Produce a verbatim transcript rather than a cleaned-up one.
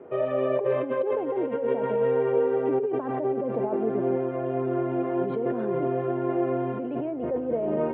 किसी बात का सीधा जवाब नहीं देते। विजय कहाँ है? दिल्ली गया, निकल ही रहे हैं।